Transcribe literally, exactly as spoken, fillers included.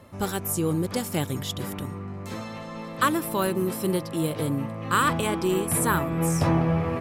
Kooperation mit der Fering-Stiftung. Alle Folgen findet ihr in A R D Sounds.